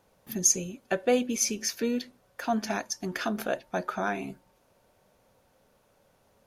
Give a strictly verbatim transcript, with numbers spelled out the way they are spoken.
In infancy, a baby seeks food, contact, and comfort by crying.